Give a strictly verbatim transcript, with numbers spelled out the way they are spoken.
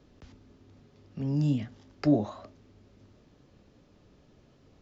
мне пох